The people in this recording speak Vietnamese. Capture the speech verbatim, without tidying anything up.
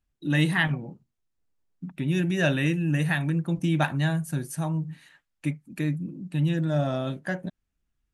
lấy hàng, kiểu như bây giờ lấy lấy hàng bên công ty bạn nhá, rồi xong cái cái kiểu như là các